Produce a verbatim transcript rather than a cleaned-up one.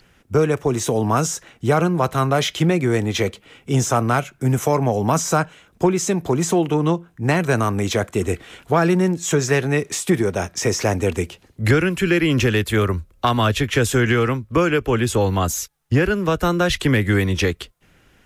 Böyle polis olmaz, yarın vatandaş kime güvenecek? İnsanlar üniforma olmazsa polisin polis olduğunu nereden anlayacak dedi. Valinin sözlerini stüdyoda seslendirdik. Görüntüleri inceletiyorum ama açıkça söylüyorum, böyle polis olmaz. Yarın vatandaş kime güvenecek?